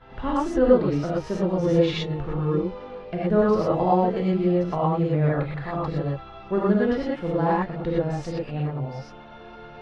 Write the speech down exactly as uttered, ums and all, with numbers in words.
Possibilities of civilization in Peru, and those of all the Indians on the American continent, were limited for lack of domestic animals.